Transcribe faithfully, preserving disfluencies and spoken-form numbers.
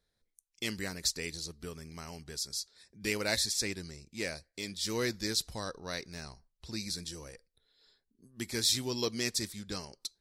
embryonic stages of building my own business, they would actually say to me, yeah, enjoy this part right now. Please enjoy it, because you will lament if you don't.